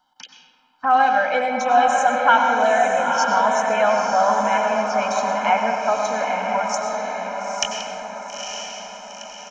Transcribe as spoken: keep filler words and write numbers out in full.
However, it enjoys some popularity in small-scale, low-mechanization agriculture and horse